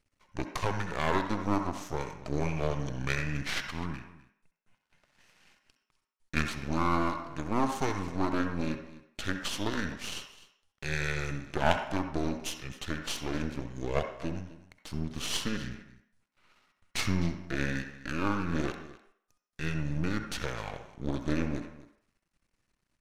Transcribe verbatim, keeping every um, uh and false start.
but coming out of the riverfront, going on the main street, is where, the riverfront is where they would take slaves and dock their boats and take slaves and walk them through the city to an area in Midtown where they would